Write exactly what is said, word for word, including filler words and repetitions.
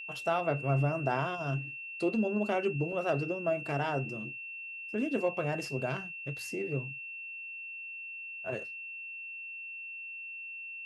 Tal, vai, vai vai andar. Todo mundo no cara de bunda, sabe? Todo mundo mal encarado. Falei, gente, eu vou apanhar nesse lugar? Não é possível. Aí,